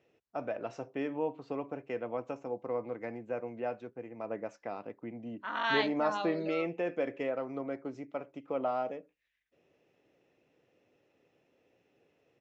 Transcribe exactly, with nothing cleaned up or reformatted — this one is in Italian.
Vabbè, la sapevo p solo perché una volta stavo provando a organizzare un viaggio per il Madagascar e quindi mi è Ah, rimasto in cavolo. mente perché era un nome così particolare.